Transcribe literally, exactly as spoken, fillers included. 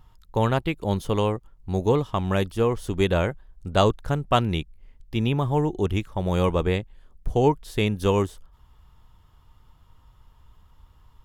কৰ্ণাটিক অঞ্চলৰ মোগল সাম্ৰাজ্যৰ সুবেদাৰ দাউদ খান পান্নিক তিনি মাহৰো অধিক সময়ৰ বাবে ফৰ্ট ছেইণ্ট জৰ্জ